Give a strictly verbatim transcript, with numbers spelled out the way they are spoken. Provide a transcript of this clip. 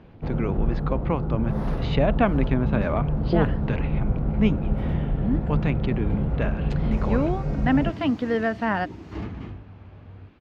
To Grow, och vi ska prata om ett kärt ämne kan vi säga, va? Ja. Återhämtning. Mm. Vad tänker du där, Nicole? Jo, nej men då tänker vi väl så här att